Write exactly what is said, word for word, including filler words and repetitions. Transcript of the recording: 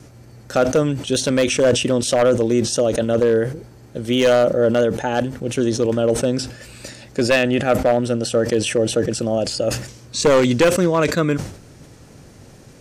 cut them just to make sure that you don't solder the leads to like another via or another pad, which are these little metal things, because then you'd have problems in the circuits, short circuits, and all that stuff. So you definitely want to come in